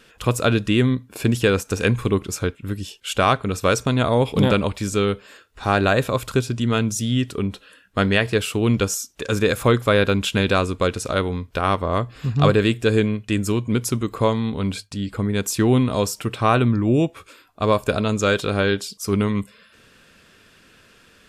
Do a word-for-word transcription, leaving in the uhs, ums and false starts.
Trotz alledem finde ich ja, dass das Endprodukt ist halt wirklich stark und das weiß man ja auch. Und ja. dann auch diese paar Live-Auftritte, die man sieht und man merkt ja schon, dass, also der Erfolg war ja dann schnell da, sobald das Album da war. Mhm. Aber der Weg dahin, den so mitzubekommen und die Kombination aus totalem Lob, aber auf der anderen Seite halt so einem